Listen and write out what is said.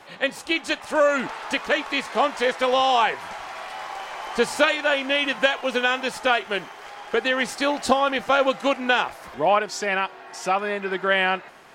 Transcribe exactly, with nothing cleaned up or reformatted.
and skids it through to keep this contest alive. To say they needed that was an understatement, but there is still time if they were good enough. Right of centre, southern end of the ground.